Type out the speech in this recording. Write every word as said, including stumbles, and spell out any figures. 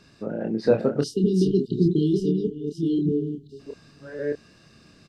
نسافر. بس طبعا لازم تكون كويسة بقى.